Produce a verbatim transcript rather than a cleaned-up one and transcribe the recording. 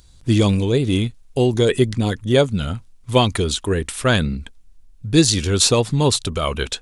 The young lady, Olga Ignatyevna, Vanka's great friend, busied herself most about it.